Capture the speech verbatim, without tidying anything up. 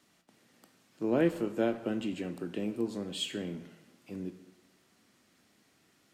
The life of that bungee jumper dangles on a string in the